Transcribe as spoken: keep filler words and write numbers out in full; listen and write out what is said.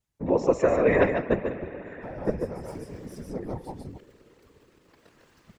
Bon, ça sert à rien.